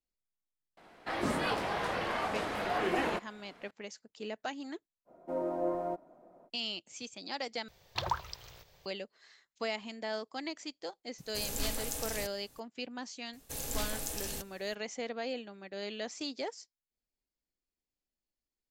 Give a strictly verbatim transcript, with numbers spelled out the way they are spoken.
Déjame refresco aquí la página. Eh, sí, señora, ya el vuelo fue agendado con éxito. Estoy enviando el correo de confirmación con el número de reserva y el número de las sillas.